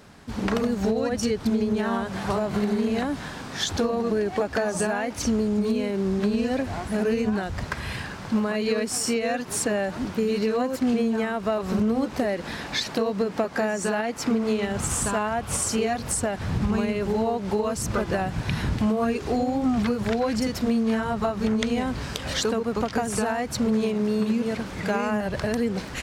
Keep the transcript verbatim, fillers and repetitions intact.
выводит меня вовне, чтобы показать мне мир, рынок. Мое сердце берет меня вовнутрь, чтобы показать мне сад сердца моего Господа. Мой ум выводит меня вовне, чтобы показать мне мир, рынок.